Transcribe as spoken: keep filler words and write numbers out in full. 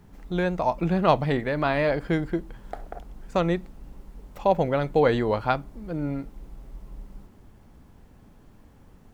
เลื่อนต่อเลื่อนออกไปอีกได้ไหมอ่ะคือคือตอนนี้พ่อผมกำลังป่วยอยู่อะครับมัน